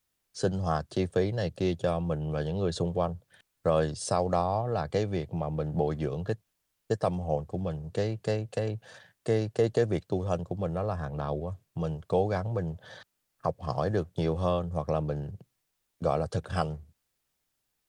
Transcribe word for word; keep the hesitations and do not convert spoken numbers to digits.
sinh hoạt, chi phí này kia cho mình và những người xung quanh. Rồi sau đó là cái việc mà mình bồi dưỡng cái cái tâm hồn của mình, cái cái cái cái cái cái việc tu thân của mình nó là hàng đầu á. Mình cố gắng mình học hỏi được nhiều hơn hoặc là mình, gọi là, thực hành